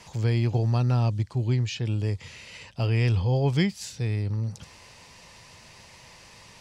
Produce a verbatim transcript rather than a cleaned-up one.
כוכבי רומן הביקורים של אריאל הורוביץ.